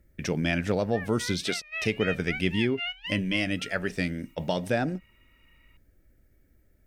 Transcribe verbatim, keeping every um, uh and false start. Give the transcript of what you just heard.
individual manager level versus just take whatever they give you and manage everything above them.